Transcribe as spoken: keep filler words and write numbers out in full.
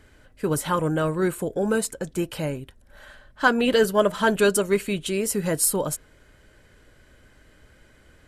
who was held on Nauru for almost a decade. Hamida is one of hundreds of refugees who had sought asylum.